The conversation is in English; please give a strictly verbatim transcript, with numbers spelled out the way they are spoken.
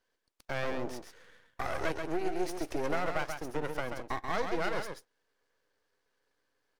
And uh, like realistically, a lot of Aston Villa fans, I, I'll be honest,